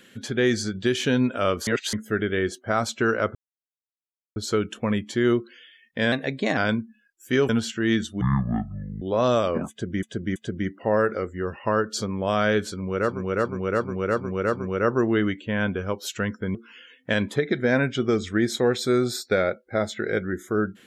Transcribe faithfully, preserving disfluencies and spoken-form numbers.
Today's edition of thirty days Pastor, episode twenty-two. And again, Field Ministries, we would love yeah. to be to be to be part of your hearts and lives, and whatever, whatever, whatever, whatever, whatever, whatever way we can to help strengthen and take advantage of those resources that Pastor Ed referred